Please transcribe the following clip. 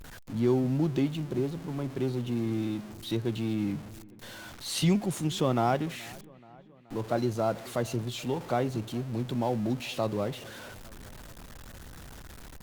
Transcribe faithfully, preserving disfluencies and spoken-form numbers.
E eu mudei de empresa para uma empresa de cerca de cinco funcionários localizado, que faz serviços locais aqui, muito mal multiestaduais.